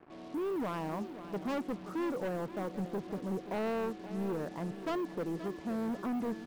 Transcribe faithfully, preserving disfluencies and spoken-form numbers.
Meanwhile, the price of crude oil fell consistently all year, and some cities were paying under